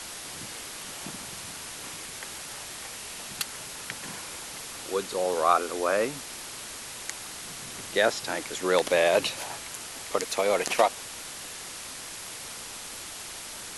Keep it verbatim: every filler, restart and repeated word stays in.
Wood's all rotted away. The gas tank is real bad. Put a Toyota truck